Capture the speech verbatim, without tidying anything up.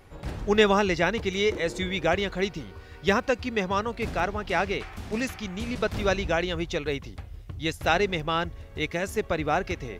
उन्हें वहां ले जाने के लिए एसयूवी गाड़ियां खड़ी थीं। यहां तक कि मेहमानों के कारवां के आगे पुलिस की नीली बत्ती वाली गाड़ियां भी चल रही थी। ये सारे मेहमान एक ऐसे परिवार के थे